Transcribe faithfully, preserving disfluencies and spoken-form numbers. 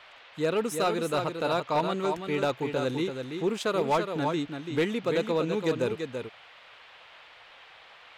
ಎರಡು ಸಾವಿರದ ಹತ್ತರ ಕಾಮನ್ವೆಲ್ತ್ ಕ್ರೀಡಾಕೂಟದಲ್ಲಿ ಪುರುಷರ ವಾಲ್ಟ್ನಲ್ಲಿ ಬೆಳ್ಳಿ ಪದಕವನ್ನೂ ಗೆದ್ದರು.